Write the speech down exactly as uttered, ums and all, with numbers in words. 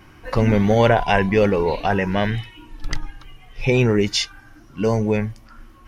Conmemora al biólogo alemán Heinrich Löwenthal.